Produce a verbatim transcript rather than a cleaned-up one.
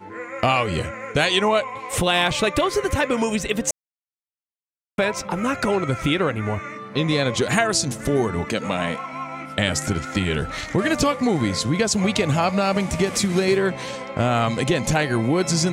Oh, yeah. That, you know what? Flash. Like, those are the type of movies, if it's offense, I'm not going to the theater anymore. Indiana Jones. Harrison Ford will get my ass to the theater. We're going to talk movies. We got some weekend hobnobbing to get to later. Um, again, Tiger Woods is in